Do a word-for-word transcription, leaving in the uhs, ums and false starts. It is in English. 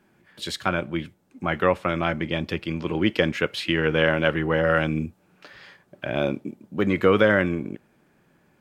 It's just kind of, we, my girlfriend and I began taking little weekend trips here, there, and everywhere. And, and when you go there and